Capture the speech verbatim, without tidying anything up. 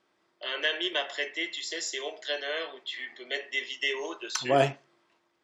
Un ami m'a prêté, tu sais, ces home trainers où tu peux mettre des vidéos dessus. Ouais.